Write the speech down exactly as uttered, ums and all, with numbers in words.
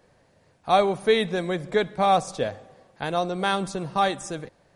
I will feed them with good pasture, and on the mountain heights of